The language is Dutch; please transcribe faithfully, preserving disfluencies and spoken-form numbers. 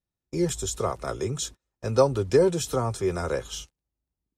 Eerst de straat naar links en dan de derde straat weer naar rechts.